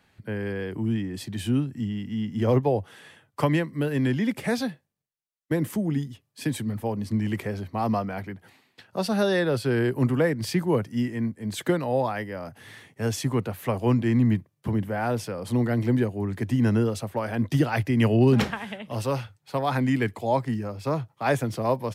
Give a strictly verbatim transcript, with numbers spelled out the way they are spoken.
øh, ude i City Syd i, i, i Aalborg, kom hjem med en lille kasse med en fugl i. Sindssygt, man får den i sådan en lille kasse. Meget, meget mærkeligt. Og så havde jeg ellers øh, undulaten Sigurd i en, en skøn overrække, og jeg havde Sigurd, der fløj rundt inde i mit, på mit værelse, og så nogle gange glemte jeg at rulle gardiner ned, og så fløj han direkte ind i roden. Nej. Og så, så var han lige lidt groggy, og så rejste han sig op, og